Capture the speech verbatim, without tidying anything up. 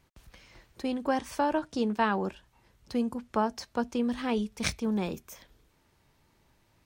Dwi'n gwerthfawrogi'n fawr, dwi'n gwybod bod dim rhaid i chdi wneud.